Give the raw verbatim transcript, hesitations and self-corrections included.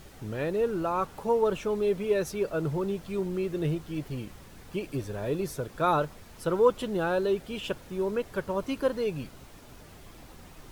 मैंने लाखों वर्षों में भी ऐसी अनहोनी की उम्मीद नहीं की थी कि इजरायली सरकार सर्वोच्च न्यायालय की शक्तियों में कटौती कर देगी।